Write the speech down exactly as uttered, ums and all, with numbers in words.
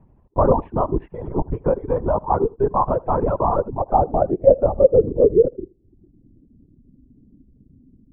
પડોશના મુશ્કેલી ઊભી કરી રહેલા ભાડૂતને બહાર કાઢ્યા બાદ મકાન માલિકે રાહત અનુભવી હતી.